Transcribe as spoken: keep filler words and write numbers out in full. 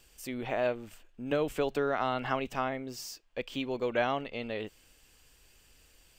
So you have no filter on how many times a key will go down in a